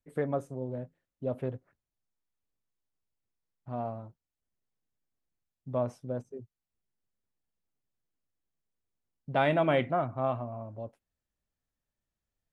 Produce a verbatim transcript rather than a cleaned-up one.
Famous हो गए, या फिर। हाँ, बस वैसे। डायनामाइट ना, हाँ हाँ हाँ, बहुत।